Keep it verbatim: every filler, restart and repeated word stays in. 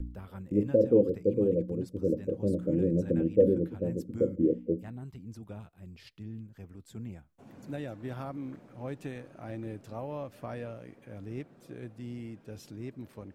Daran erinnerte auch der ehemalige Bundespräsident Horst Köhler in seiner Rede für Karl-Heinz Böhm. Er nannte ihn sogar einen stillen Revolutionär. Naja, wir haben heute eine Trauerfeier erlebt, die das Leben von